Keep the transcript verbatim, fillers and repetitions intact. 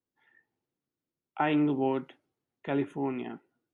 Inglewood, California.